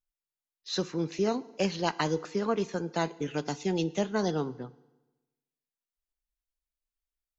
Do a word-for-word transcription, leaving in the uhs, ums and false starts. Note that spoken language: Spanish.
Su función es la aducción horizontal y rotación interna del hombro.